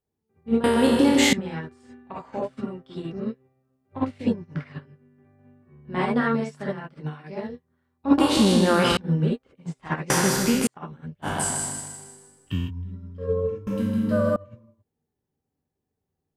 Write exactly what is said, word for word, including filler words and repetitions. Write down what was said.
wie man mitten im Schmerz auch Hoffnung geben und finden kann. Mein Name ist Renate Nagel und ich nehme euch nun mit ins Tageshospiz Aumannplatz.